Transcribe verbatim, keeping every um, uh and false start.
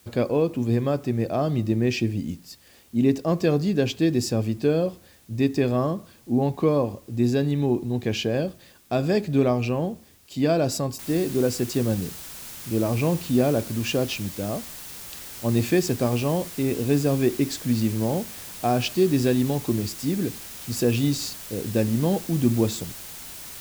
Il est interdit d'acheter des serviteurs, des terrains ou encore des animaux non cachers avec de l'argent qui a la sainteté de la septième année, de l'argent qui a la Kedushat Shemitah. En effet, cet argent est réservé exclusivement à acheter des aliments comestibles, qu'il s'agisse d'aliments ou de boissons.